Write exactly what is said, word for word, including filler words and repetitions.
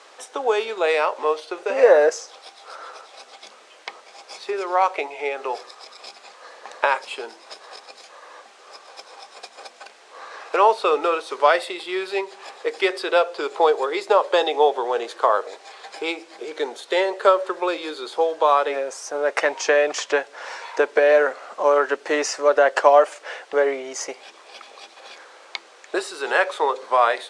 It's the way you lay out most of the hair. Yes. See the rocking handle action. And also notice the vise he's using, it gets it up to the point where he's not bending over when he's carving. He he can stand comfortably, use his whole body. Yes, and I can change the, the bear or the piece what I carve very easy. This is an excellent vise.